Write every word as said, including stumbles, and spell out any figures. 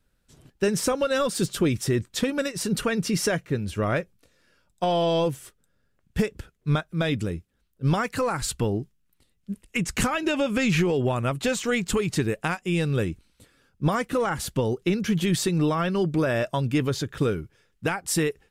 Then someone else has tweeted two minutes and twenty seconds, right, of Pip Ma- Madeley. Michael Aspel. It's kind of a visual one. I've just retweeted it at Ian Lee. Michael Aspel introducing Lionel Blair on Give Us a Clue. That's it.